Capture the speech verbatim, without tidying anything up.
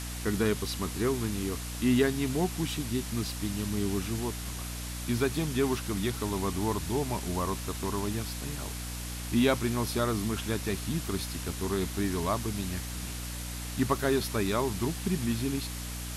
когда я посмотрел на нее, и я не мог усидеть на спине моего животного. И затем девушка въехала во двор дома, у ворот которого я стоял. И я принялся размышлять о хитрости, которая привела бы меня к ней. И пока я стоял, вдруг приблизились